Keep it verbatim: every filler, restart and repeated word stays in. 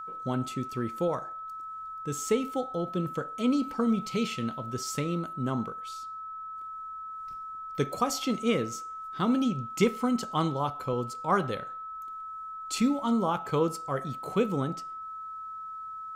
one, two, three, four. The safe will open for any permutation of the same numbers. The question is, how many different unlock codes are there? Two unlock codes are equivalent